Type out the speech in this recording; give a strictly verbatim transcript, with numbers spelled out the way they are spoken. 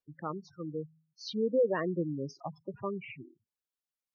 It comes from the pseudo-randomness of the function.